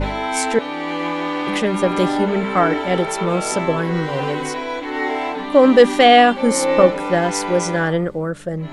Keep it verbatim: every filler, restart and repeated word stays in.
restrictions of the human heart at its most sublime moments. Combeferre, who spoke thus, was not an orphan.